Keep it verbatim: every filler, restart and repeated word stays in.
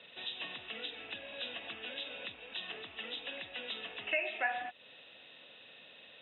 Change recipe.